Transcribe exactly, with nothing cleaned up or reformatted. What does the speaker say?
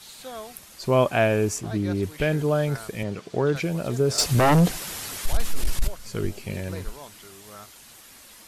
as well as the bend length and origin of this bend, so we can